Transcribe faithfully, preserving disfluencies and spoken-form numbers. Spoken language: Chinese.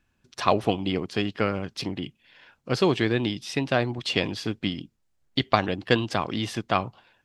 嘲讽你有这一个经历，而是我觉得你现在目前是比一般人更早意识到